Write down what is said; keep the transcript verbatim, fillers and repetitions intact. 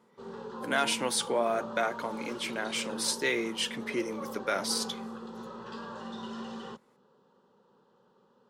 The national squad back on the international stage competing with the best.